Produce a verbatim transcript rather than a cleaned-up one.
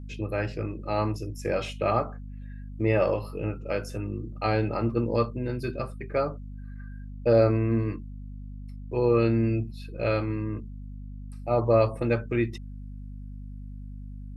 zwischen Reich und Arm sind sehr stark, mehr auch äh, als in allen anderen Orten in Südafrika. Ähm, und ähm, aber von der Politik